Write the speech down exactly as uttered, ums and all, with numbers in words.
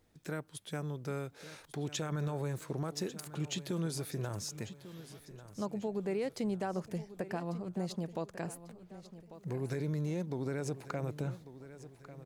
Трябва постоянно да получаваме нова информация, включително и за финансите. Много благодаря, че ни дадохте такава в днешния подкаст. Благодарим и ние. Благодаря за поканата.